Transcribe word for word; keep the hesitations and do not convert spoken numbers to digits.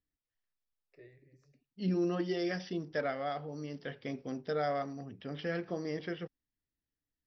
Qué difícil. Y uno llega sin trabajo mientras que encontrábamos. Entonces al comienzo eso